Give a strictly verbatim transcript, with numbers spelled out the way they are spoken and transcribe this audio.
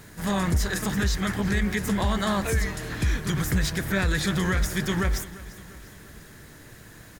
Wand ist doch nicht mein Problem, geh zum Ohrenarzt. Du bist nicht gefährlich und du rappst wie du rappst.